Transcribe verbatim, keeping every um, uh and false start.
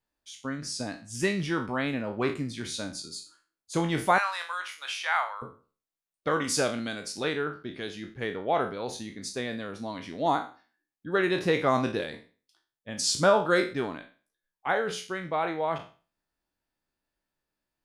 Spring scent zings your brain and awakens your senses. So when you finally emerge from the shower, thirty-seven minutes later, because you pay the water bill so you can stay in there as long as you want, you're ready to take on the day and smell great doing it. Irish Spring Body Wash